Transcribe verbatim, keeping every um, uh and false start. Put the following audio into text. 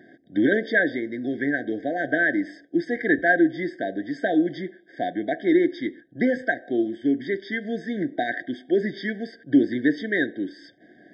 Durante a agenda em Governador Valadares, o secretário de Estado de Saúde, Fábio Baquerete, destacou os objetivos e impactos positivos dos investimentos.